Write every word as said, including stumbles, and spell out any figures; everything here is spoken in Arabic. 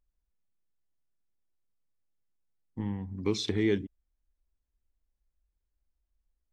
مم. بص هي دي